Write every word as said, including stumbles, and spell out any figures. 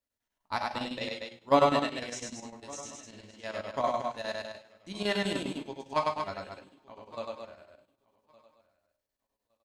I think they run it makes it more distance, and if you have a problem with that, D M me, we'll talk about it. I would love that.